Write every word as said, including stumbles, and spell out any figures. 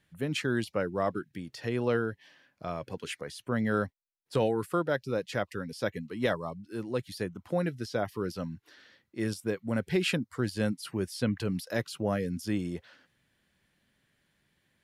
Adventures by Robert B. Taylor, uh, published by Springer. So I'll refer back to that chapter in a second. But yeah, Rob, like you said, the point of this aphorism is that when a patient presents with symptoms X, Y, and Z,